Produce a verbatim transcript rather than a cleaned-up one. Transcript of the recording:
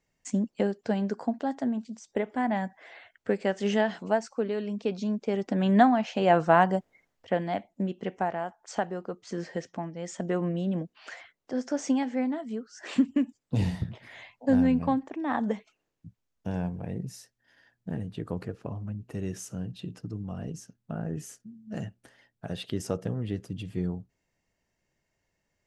Sim, eu tô indo completamente despreparada, porque eu já vasculhei o LinkedIn inteiro também, não achei a vaga pra, né, me preparar, saber o que eu preciso responder, saber o mínimo. Então eu tô assim a ver navios. Eu não Ah, mas, encontro nada. ah, mas é, de qualquer forma interessante e tudo mais, mas é, acho que só tem um jeito de ver o